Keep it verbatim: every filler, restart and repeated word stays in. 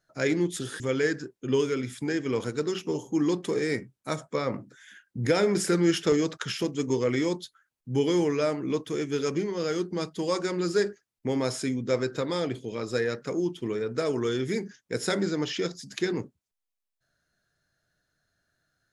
היינו צריכים להיוולד לא רגע לפני ולא אחרי. הקדוש ברוך הוא לא טועה, אף פעם. גם אם אצלנו יש טעויות קשות וגורליות, בורא עולם לא טועה, ורבים מהראיות מהתורה גם לזה, כמו מעשה יהודה ותמר, לכאורה זה היה טעות, הוא לא ידע, הוא לא הבין, יצא מזה משיח צדקנו.